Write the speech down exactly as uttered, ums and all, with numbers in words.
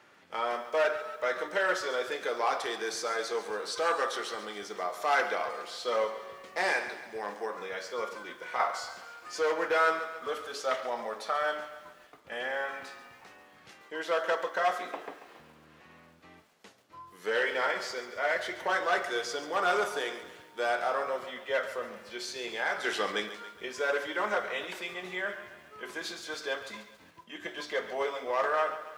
Uh, but by comparison, I think a latte this size over at Starbucks or something is about five dollars. So, and more importantly, I still have to leave the house. So we're done. Lift this up one more time, and here's our cup of coffee. Very nice, and I actually quite like this. And one other thing that I don't know if you get from just seeing ads or something is that if you don't have anything in here, if this is just empty, you can just get boiling water out,